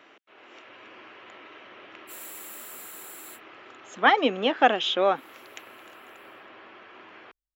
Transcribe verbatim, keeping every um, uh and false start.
С вами мне хорошо.